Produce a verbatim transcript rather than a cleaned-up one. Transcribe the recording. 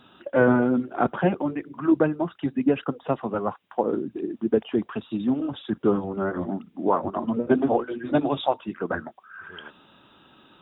Euh, après, on est, globalement, ce qui se dégage comme ça, sans avoir euh, débattu avec précision, c'est qu'on a, on, ouais, on a, on a le, même, le même ressenti globalement.